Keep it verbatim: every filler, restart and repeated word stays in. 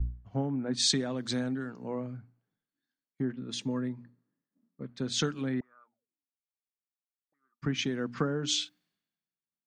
home. Nice to see Alexander and Laura here this morning. But uh, certainly uh, appreciate our prayers